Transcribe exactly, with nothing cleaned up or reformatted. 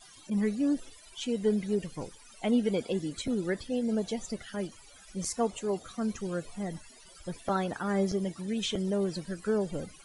In her youth, she had been beautiful, and even at eighty-two retained the majestic height, the sculptural contour of head, the fine eyes and the Grecian nose of her girlhood,